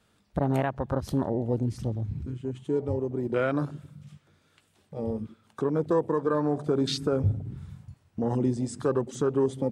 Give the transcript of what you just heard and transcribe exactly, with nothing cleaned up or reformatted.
Premiéra poprosím o úvodní slovo. Takže ještě jednou dobrý den. Kromě toho programu, který jste mohli získat dopředu, jsme